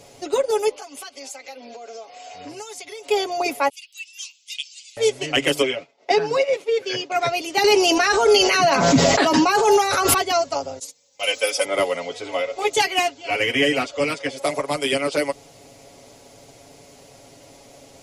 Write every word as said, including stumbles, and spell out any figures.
El gordo no es tan fácil sacar un gordo. No, se creen que es muy fácil. Pues no, es muy difícil. Hay que estudiar. Es muy difícil. Probabilidades ni magos ni nada. Los magos no han fallado todos. Vale, Teresa, enhorabuena. Muchísimas gracias. Muchas gracias. La alegría y las colas que se están formando y ya no sabemos...